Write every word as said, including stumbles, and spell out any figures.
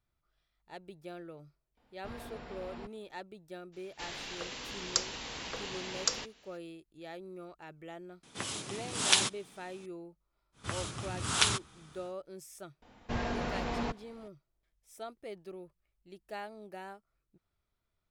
Abidjan lo yamusoklo ni Abidjan be afiel kilo kilometri koi yanyo ablana blenga be fayo okwaju do nsan lika jinjimu San Pedro lika nga